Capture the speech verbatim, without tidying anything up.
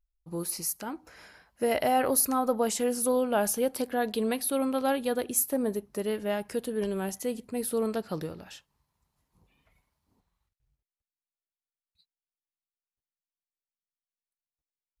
bu sistem. Ve eğer o sınavda başarısız olurlarsa ya tekrar girmek zorundalar ya da istemedikleri veya kötü bir üniversiteye gitmek zorunda kalıyorlar.